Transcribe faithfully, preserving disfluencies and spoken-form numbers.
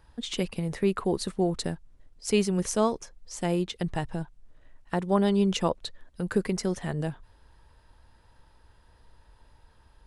chicken in three quarts of water. Season with salt, sage and pepper. Add one onion chopped and cook until tender.